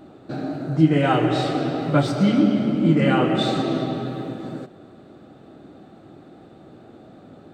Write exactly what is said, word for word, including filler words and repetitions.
D'ideals. Bastir ideals.